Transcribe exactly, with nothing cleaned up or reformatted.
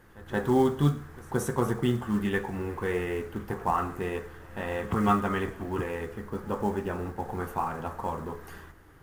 Cioè tu, tu queste cose qui includile comunque tutte quante, eh, poi mandamele pure, che co- dopo vediamo un po' come fare, d'accordo?